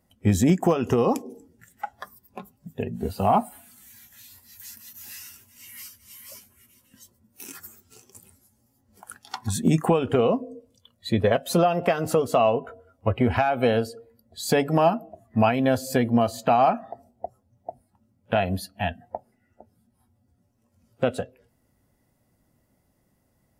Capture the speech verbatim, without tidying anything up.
is equal to, take this off, is equal to, see the epsilon cancels out, what you have is sigma minus sigma star times n. That's it.